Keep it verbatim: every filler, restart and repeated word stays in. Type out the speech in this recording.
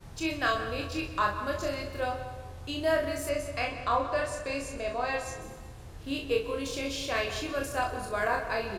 ची नामनेची आत्मचरित्र inner recess and outer space memoirs ही एकुणीशें शांयशीं वर्सा उजवाडाक आयली.